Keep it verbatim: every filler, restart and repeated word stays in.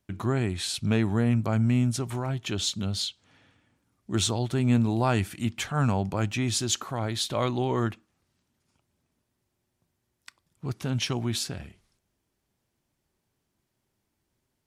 grace may reign by means of righteousness, resulting in life eternal by Jesus Christ our Lord. What then shall we say?